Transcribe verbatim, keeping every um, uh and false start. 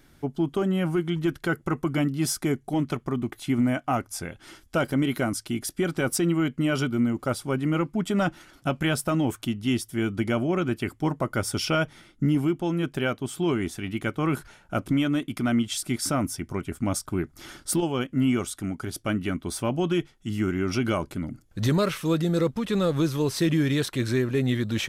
Плутония выглядит как пропагандистская контрпродуктивная акция. Так, американские эксперты оценивают неожиданный указ Владимира Путина о приостановке действия договора до тех пор, пока США не выполнят ряд условий, среди которых отмена экономических санкций против Москвы. Слово нью-йоркскому корреспонденту «Свободы» Юрию Жигалкину. Демарш Владимира Путина вызвал серию резких заявлений ведущих